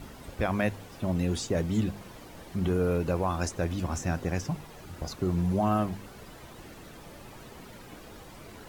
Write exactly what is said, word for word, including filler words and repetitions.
permettre, si on est aussi habile, de, d'avoir un reste à vivre assez intéressant. Parce que moins,